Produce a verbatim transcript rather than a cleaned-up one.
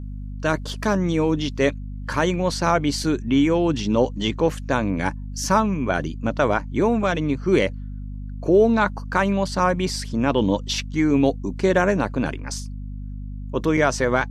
た期間に応じて介護サービス利用時の自己負担がさんわりまたはよんわりに増え、高額介護サービス費などの支給も受けられなくなります。お問い合わせは